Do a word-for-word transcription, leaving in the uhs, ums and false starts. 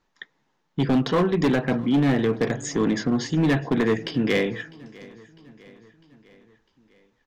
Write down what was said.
I controlli della cabina e le operazioni sono simili a quelle del King Air.